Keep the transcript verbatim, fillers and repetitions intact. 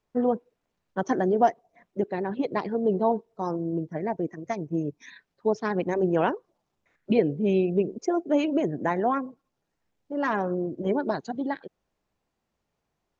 luôn. Nói thật là như vậy. Được cái nó hiện đại hơn mình thôi, còn mình thấy là về thắng cảnh thì thua xa Việt Nam mình nhiều lắm. Biển thì mình cũng chưa thấy biển ở Đài Loan. Nên là nếu mà bảo cho đi lại